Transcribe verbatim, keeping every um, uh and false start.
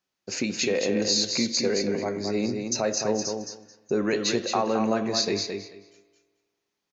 A feature in the Scootering magazine titled The Richard Allen Legacy.